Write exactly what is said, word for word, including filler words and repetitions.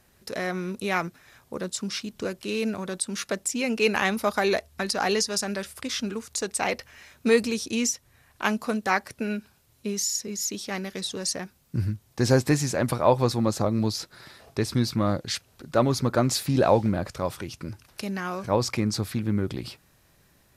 Ähm, ja, oder zum Skitour gehen oder zum Spazieren gehen einfach. Also alles, was an der frischen Luft zurzeit möglich ist, an Kontakten, ist, ist sicher eine Ressource. Mhm. Das heißt, das ist einfach auch was, wo man sagen muss, das müssen wir, da muss man ganz viel Augenmerk drauf richten. Genau. Rausgehen, so viel wie möglich.